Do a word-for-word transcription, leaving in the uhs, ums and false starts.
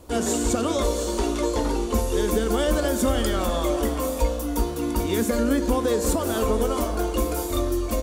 Saludos desde el Valle del Ensueño. Y es el ritmo de Zona, ¿cómo no?